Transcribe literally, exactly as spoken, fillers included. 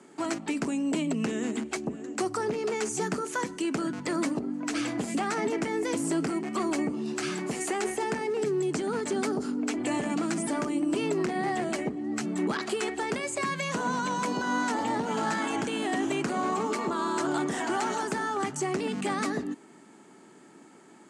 Wapi kwingine kwako nimesha kufa kibutu ndani penzi sugupu sasa na nini juju garamosta wengine wakipandisha vihoma waitie vigoma roho za wachanika